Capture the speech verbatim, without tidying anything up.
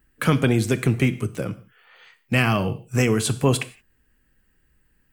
companies that compete with them. Now, they were supposed to